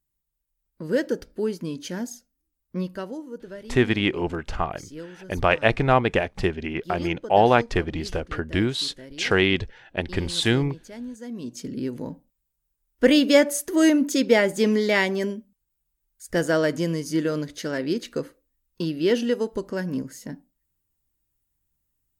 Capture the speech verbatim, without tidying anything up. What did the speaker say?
В этот поздний час activity over time. And by economic activity, I mean all activities that produce, trade, and consume. «Приветствуем тебя, землянин!» — сказал один из зеленых человечков и вежливо поклонился.